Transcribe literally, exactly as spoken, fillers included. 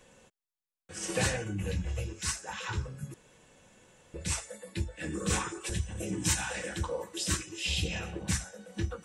Stand and face the hammer and rot inside a corpse's shell.